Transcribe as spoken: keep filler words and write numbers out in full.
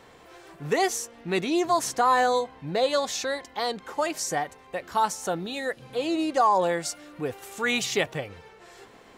This medieval-style male shirt and coif set that costs a mere eighty dollars with free shipping.